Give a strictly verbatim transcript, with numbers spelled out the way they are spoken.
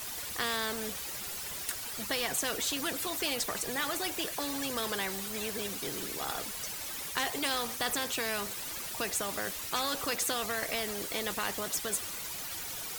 Um, but yeah, so she went full Phoenix Force, and that was like the only moment I really, really loved. Uh, no, that's not true. Quicksilver. All of Quicksilver in, in Apocalypse was